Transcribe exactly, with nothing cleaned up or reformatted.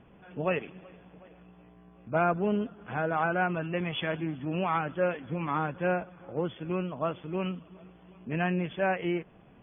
وغيره. باب هل على من لم يشهد الجمعة جمعة غسل غسل من النساء